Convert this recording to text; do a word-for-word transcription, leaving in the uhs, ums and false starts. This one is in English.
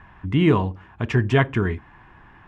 Deal a trajectory.